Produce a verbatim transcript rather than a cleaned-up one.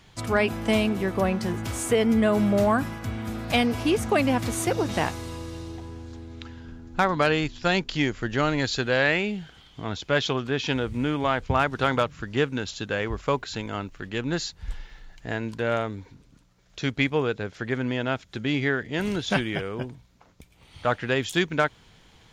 right thing, you're going to sin no more. And he's going to have to sit with that. Hi, everybody. Thank you for joining us today on a special edition of New Life Live. We're talking about forgiveness today. We're focusing on forgiveness. And um, two people that have forgiven me enough to be here in the studio, Doctor Dave Stoop and Doctor